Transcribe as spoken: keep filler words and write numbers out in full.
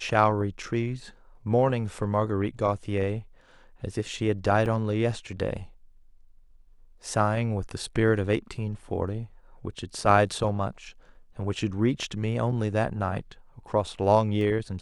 showery trees, mourning for Marguerite Gauthier, as if she had died only yesterday, sighing with the spirit of eighteen forty, which had sighed so much, and which had reached me only that night, across long years and